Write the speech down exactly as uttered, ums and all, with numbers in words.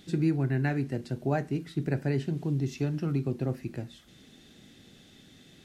Viuen en hàbitats aquàtics i prefereixen condicions oligotròfiques.